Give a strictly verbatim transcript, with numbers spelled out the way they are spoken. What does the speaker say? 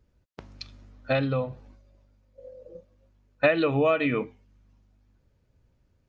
Hello. Hello, who are you?